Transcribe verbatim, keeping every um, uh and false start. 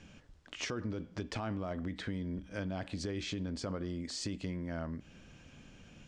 shorten the, the time lag between an accusation and somebody seeking um,